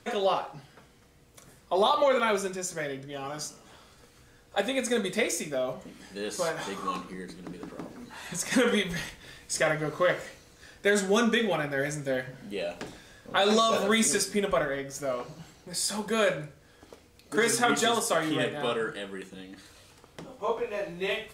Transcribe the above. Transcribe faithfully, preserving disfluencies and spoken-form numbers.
A lot. A lot more than I was anticipating, to be honest. I think it's going to be tasty, though. This but big one here is going to be the problem. It's going to be... It's got to go quick. There's one big one in there, isn't there? Yeah. I love Reese's peanut butter eggs, though. They're so good. Chris, how jealous are you right now? Peanut butter everything. I'm hoping that Nick